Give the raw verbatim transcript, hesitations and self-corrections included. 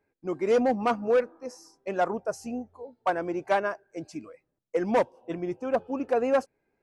No queremos más muertes en la Ruta cinco Panamericana en Chiloé. El M O P, el Ministerio de Obras Públicas, debe